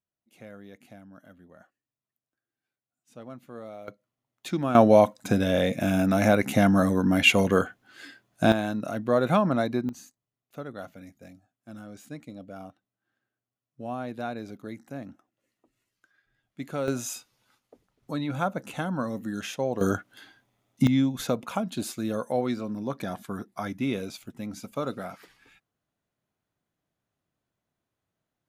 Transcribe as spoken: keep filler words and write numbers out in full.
carry a camera everywhere. So I went for a two mile walk today and I had a camera over my shoulder and I brought it home and I didn't photograph anything. And I was thinking about why that is a great thing. Because when you have a camera over your shoulder, you subconsciously are always on the lookout for ideas, for things to photograph.